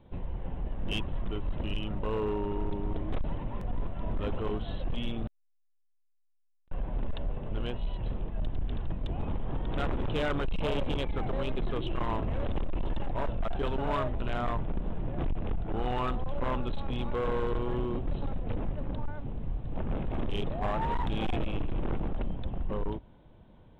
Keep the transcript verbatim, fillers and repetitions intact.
It's the steamboat that goes skiing in the mist. Not the camera shaking it so the wind is so strong. Oh, I feel the warmth now. Warmth from the steamboat. It's hot to see.